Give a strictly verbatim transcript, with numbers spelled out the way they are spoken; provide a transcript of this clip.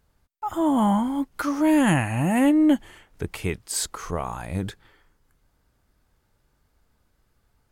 "Aw, Gran," the kids cried.